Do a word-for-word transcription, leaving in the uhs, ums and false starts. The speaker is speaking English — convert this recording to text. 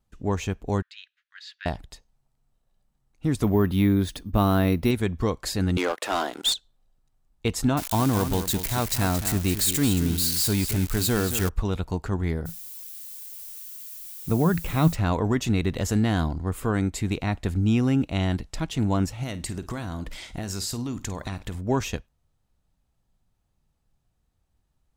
worship, or deep respect. Here's the word used by David Brooks in the New York Times. It's not honorable, honorable to kowtow to the extremes so you can preserve your political career. The word kowtow originated as a noun, referring to the act of kneeling and touching one's head to the ground as a salute or act of worship.